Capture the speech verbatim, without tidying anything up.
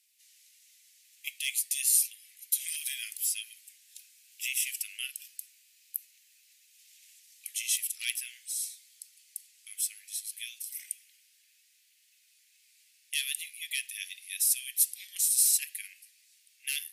it takes this long to load it up, so G-shift and map, or G-shift items, oh sorry, this is guild. Yeah, but you, you get the idea, so it's almost a second. Now,